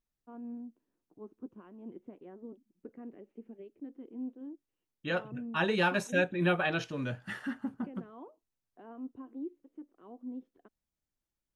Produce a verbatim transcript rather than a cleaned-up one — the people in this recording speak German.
Großbritannien ist ja eher so bekannt als die verregnete Insel. Ja, Ähm, alle Jahreszeiten Paris, innerhalb einer Stunde. genau. Ähm, Paris ist jetzt auch nicht